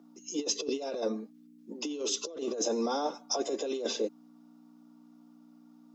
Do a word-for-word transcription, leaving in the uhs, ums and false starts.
i estudiàrem, Dioscòrides en mà, el que calia fer.